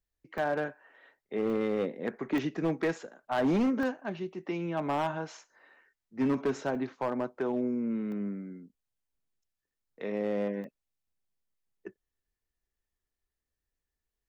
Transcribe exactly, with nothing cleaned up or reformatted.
cara, é, é porque a gente não pensa, ainda a gente tem amarras de não pensar de forma tão é,